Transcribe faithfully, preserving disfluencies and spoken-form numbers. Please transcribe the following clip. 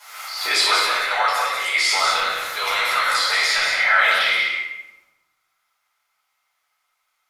is within North and East London, building from the space and energy.